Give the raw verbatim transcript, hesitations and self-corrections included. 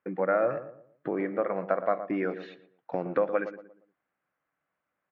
temporada, pudiendo remontar partidos con dos goles